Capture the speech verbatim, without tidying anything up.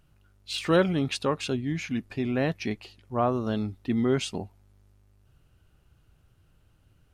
Straddling stocks are usually pelagic rather than demersal.